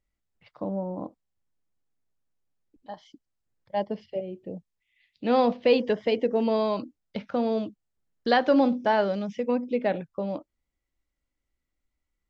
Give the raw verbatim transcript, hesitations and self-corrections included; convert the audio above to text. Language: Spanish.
Es como así, plato feito. No, feito, feito, como, es como un plato montado, no sé cómo explicarlo, es como,